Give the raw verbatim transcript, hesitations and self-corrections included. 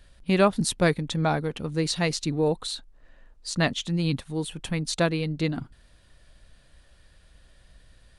He had often spoken to Margaret of these hasty walks, snatched in the intervals between study and dinner.